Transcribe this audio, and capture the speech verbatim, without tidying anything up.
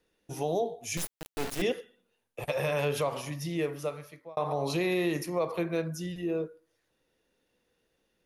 Souvent, juste pour me dire, euh, genre, je lui dis, vous avez fait quoi à manger et tout. Après, il me dit, euh,